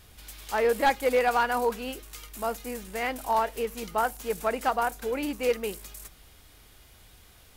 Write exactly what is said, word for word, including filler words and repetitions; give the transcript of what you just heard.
अयोध्या के लिए रवाना होगी मर्सिडीज वैन और एसी बस। ये बड़ी खबर थोड़ी ही देर में